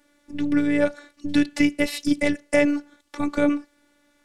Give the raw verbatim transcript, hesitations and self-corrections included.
W A deux T F I L M point com.